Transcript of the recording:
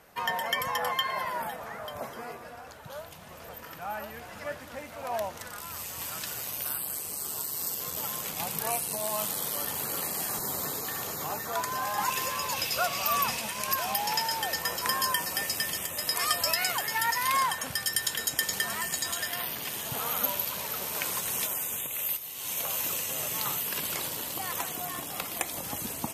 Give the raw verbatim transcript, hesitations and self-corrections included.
Nah, you get to keep it all. I've got mine. I've got mine.